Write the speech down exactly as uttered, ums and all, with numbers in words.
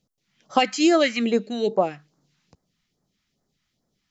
хотела землекопа